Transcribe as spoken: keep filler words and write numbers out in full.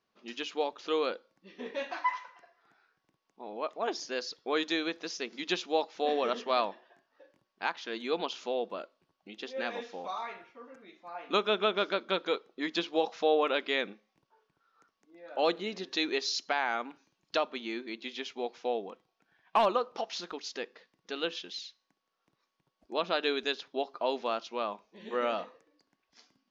You just walk through it. Oh, what, what is this? What do you do with this thing? You just walk forward as well. Actually, you almost fall, but you just yeah, never it's fall. Fine. It's perfectly fine. Look, look, look, look, look, look, look. You just walk forward again. Yeah. All you need to do is spam W and you just walk forward. Oh, look, popsicle stick. Delicious. What I do with this, walk over as well. Bruh.